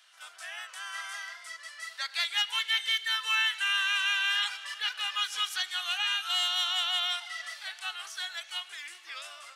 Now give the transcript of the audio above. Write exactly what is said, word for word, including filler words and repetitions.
de aquella muñequita buena, ya como su sueño dorado, en vano se le convirtió.